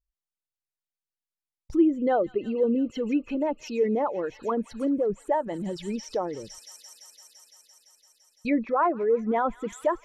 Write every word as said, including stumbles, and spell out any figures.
Please note that you will need to reconnect to your network once Windows seven has restarted. Your driver is now successful.